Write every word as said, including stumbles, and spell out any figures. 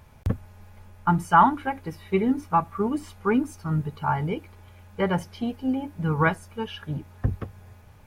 Am Soundtrack des Films war Bruce Springsteen beteiligt, der das Titellied "The Wrestler" schrieb.